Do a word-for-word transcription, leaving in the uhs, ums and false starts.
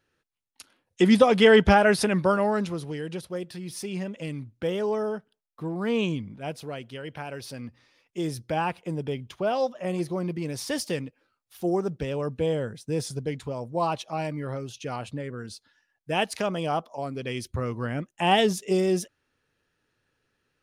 If you thought Gary Patterson in Burnt Orange was weird, just wait till you see him in Baylor Green. That's right. Gary Patterson is back in the Big twelve, and he's going to be an assistant for the Baylor Bears. This is the Big twelve Watch. I am your host, Josh Neighbors. That's coming up on today's program, as is